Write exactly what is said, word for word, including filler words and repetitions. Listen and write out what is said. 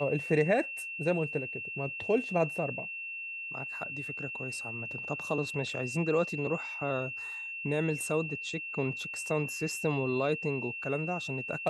اه الفريهات زي ما قلت لك كده ما تدخلش بعد الساعه أربعة. معاك حق، دي فكرة كويسة عامة. طب خلاص ماشي، عايزين دلوقتي نروح آه، نعمل ساوند تشيك ونتشيك الساوند سيستم واللايتنج والكلام ده عشان نتأكد